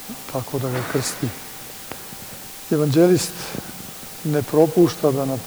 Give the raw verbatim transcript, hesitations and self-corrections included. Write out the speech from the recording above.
tako da ga krsti. Evanđelist ne propušta da na